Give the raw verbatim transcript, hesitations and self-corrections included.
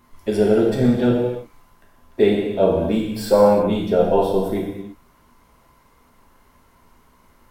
is a little tender state of lead song lead also free.